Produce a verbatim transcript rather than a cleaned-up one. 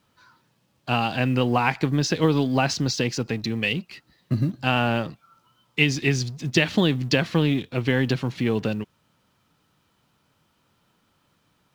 uh, and the lack of mistake or the less mistakes that they do make mm-hmm. uh, is is definitely definitely a very different feel than